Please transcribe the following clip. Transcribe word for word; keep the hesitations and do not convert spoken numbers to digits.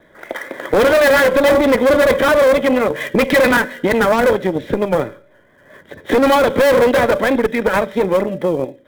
ஒருதலை காலத்துல இருந்து இன்னைக்கு ஒருதலை காதல் வரைக்கும் நிக்கிறேன்னா என்ன வாழ வச்சது சினிமா. சினிமாவோட பேர் வந்து அதை பயன்படுத்தி அரசியல் வரும் போகும்.